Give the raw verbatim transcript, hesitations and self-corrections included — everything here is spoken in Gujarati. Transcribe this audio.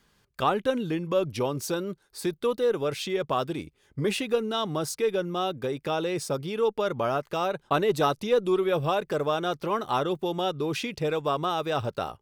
કાર્લટન લિન્ડબર્ગ જ્હોન્સન, સિત્તોતેર વર્ષીય પાદરી, મિશિગનના મસ્કેગનમાં ગઈકાલે સગીરો પર બળાત્કાર અને જાતીય દુર્વ્યવહાર કરવાના ત્રણ આરોપોમાં દોષી ઠેરવવામાં આવ્યા હતા.